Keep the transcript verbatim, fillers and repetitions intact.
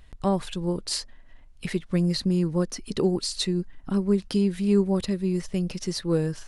Afterwards, if it brings me what it ought to, I will give you whatever you think it is worth.